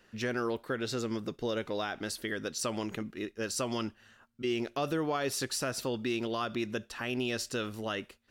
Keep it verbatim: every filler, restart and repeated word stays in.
general criticism of the political atmosphere that someone can be, that someone being otherwise successful being lobbied the tiniest of like